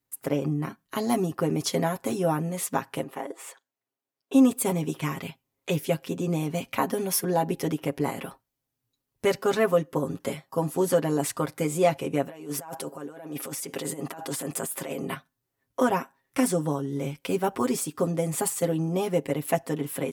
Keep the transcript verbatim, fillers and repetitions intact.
Strenna all'amico e mecenate Johannes Wackenfels. Inizia a nevicare e i fiocchi di neve cadono sull'abito di Keplero. Percorrevo il ponte, confuso dalla scortesia che vi avrei usato qualora mi fossi presentato senza Strenna. Ora, caso volle che i vapori si condensassero in neve per effetto del freddo,